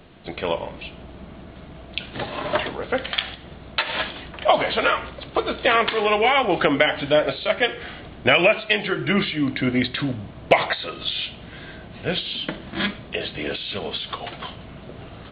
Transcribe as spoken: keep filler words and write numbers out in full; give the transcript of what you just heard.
kilo ohms. Terrific. Okay, so now let's put this down for a little while. We'll come back to that in a second. Now let's introduce you to these two boxes. This is the oscilloscope.